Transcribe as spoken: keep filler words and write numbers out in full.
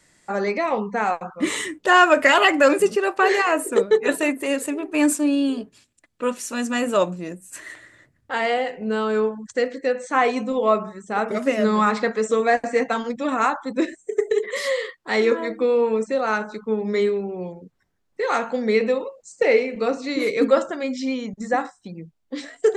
Tava legal, não tava? Tava, caraca, da onde você tira palhaço? Eu, sei- eu sempre penso em profissões mais óbvias. Ah, é? Não, eu sempre tento sair do óbvio, Eu sabe? tô Porque senão eu vendo. acho que a pessoa vai acertar muito rápido. Aí eu fico, sei lá, fico meio, sei lá, com medo, eu não sei. Eu gosto de, eu gosto também de desafio.